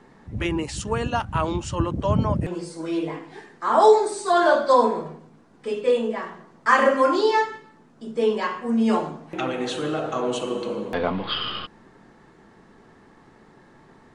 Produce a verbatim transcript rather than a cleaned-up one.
Venezuela a un solo tono. Venezuela a un solo tono que tenga armonía y tenga unión. A Venezuela a un solo tono. Hagamos